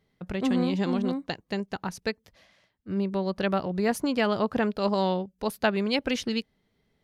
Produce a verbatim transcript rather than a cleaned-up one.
Prečo uh-huh, nie, že možno uh-huh. t- tento aspekt mi bolo treba objasniť, ale okrem toho postavy mne prišli